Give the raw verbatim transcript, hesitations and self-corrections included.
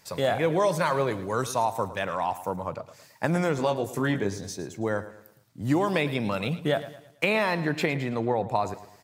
something. Yeah. The world's not really worse off or better off from a hotel. And then there's level three businesses where you're making money yeah. and you're changing the world positive.